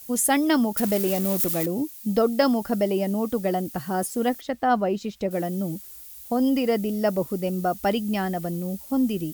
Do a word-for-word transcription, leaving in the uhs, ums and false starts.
ಸಣ್ಣ ಮುಖಬೆಲೆಯ ನೋಟುಗಳು ದೊಡ್ಡ ಮುಖಬೆಲೆಯ ನೋಟುಗಳಂತಹ ಸುರಕ್ಷತಾ ವೈಶಿಷ್ಟ್ಯಗಳನ್ನು ಹೊಂದಿರದಿಲ್ಲಬಹುದೆಂಬ ಪರಿಜ್ಞಾನವನ್ನು ಹೊಂದಿರಿ.